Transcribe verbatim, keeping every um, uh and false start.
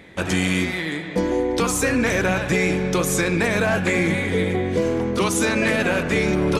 To se ne radi, to se ne radi, to se ne radi, to